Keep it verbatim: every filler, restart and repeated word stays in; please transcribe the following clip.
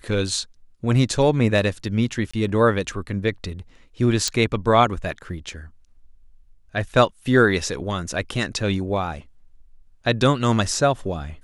because when he told me that if Dmitri Fyodorovich were convicted, he would escape abroad with that creature. I felt furious at once. I can't tell you why. I don't know myself why.